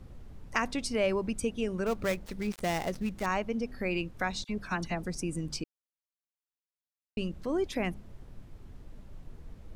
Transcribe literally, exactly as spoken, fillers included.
After today, we'll be taking a little break to reset as we dive into creating fresh new content for season two. Being fully transparent.